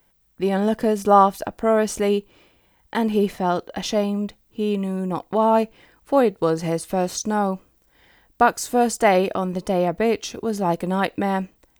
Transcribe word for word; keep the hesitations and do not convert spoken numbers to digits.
The onlookers laughed uproariously, and he felt ashamed, he knew not why, for it was his first snow. Buck's first day on the Daya Beach was like a nightmare.